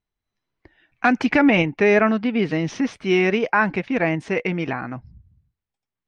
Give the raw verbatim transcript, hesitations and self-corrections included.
Anticamente erano divise in sestieri anche Firenze e Milano.